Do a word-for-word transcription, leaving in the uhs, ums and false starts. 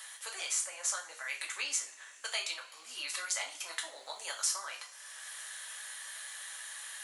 For this, they assign the very good reason that they do not believe there is anything at all on the other side.